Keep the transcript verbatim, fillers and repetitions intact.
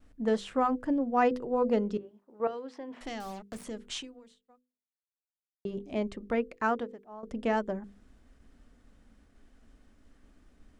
The shrunken white organdy rose and fell as if she were struck and to break out of it altogether.